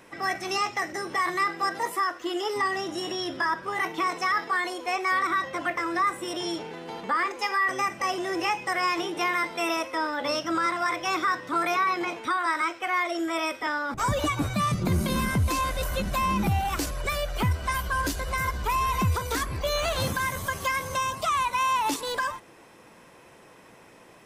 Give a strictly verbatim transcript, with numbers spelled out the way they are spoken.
पोचड़िया कद्दू करना पुत सौखी नहीं लाउनी जीरी बापू रखिया चाह पानी ते नाल हथ बटाउंदा सिरी बाण च वड़ लिया तैनू जे तुरिया नहीं जाना तेरे तो रेग मार वर्गे हाथों रिया है मैं थोड़ा ना कराली मेरे तो